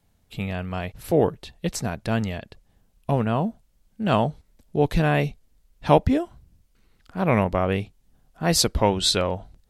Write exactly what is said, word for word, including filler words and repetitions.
Working on my fort. It's not done yet. Oh, no? No. Well, can I help you? I don't know, Bobby. I suppose so.